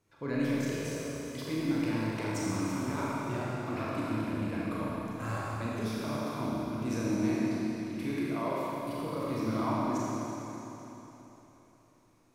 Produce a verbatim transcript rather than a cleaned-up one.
Oder nicht als Letzter. Ich bin immer gerne ganz am Anfang da ja. und hab die anderen, die dann kommen. Ah. Wenn ich aber komme und dieser Moment, die Tür geht auf, ich gucke auf diesen Raum und es